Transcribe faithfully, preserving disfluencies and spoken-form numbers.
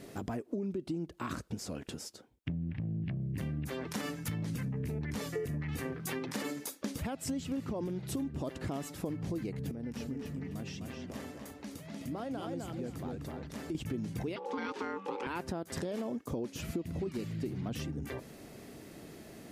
dabei unbedingt achten solltest. Herzlich willkommen zum Podcast von Projektmanagement im Maschinenbau. Mein Name ist Jörg Walter. Ich bin Projektleiter, Berater, Trainer und Coach für Projekte im Maschinenbau.